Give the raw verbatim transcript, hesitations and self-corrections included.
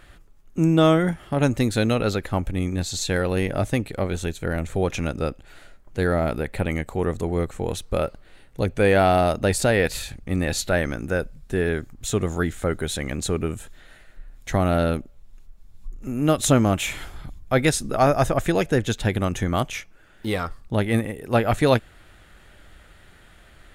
No, I don't think so. Not as a company necessarily. I think obviously it's very unfortunate that they're uh, they're cutting a quarter of the workforce, but like they are, they say it in their statement that they're sort of refocusing and sort of trying to not so much. I guess I I feel like they've just taken on too much. Yeah. Like in like I feel like